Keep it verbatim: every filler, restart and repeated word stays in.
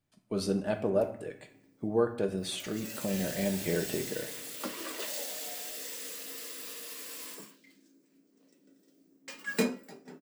was an epileptic who worked as a street cleaner and caretaker.